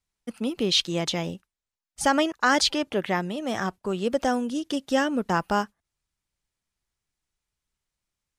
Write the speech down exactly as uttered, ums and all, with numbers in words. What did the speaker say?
میں پیش کیا جائے۔ سامعین، آج کے پروگرام میں میں آپ کو یہ بتاؤں گی کہ کیا موٹاپا